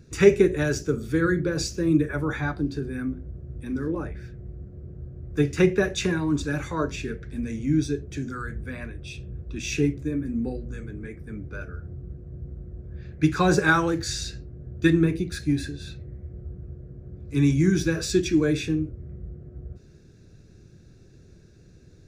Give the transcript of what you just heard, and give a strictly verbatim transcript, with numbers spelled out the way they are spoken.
take it as the very best thing to ever happen to them in their life. They take that challenge, that hardship, and they use it to their advantage to shape them and mold them and make them better. Because Alex didn't make excuses, and he used that situation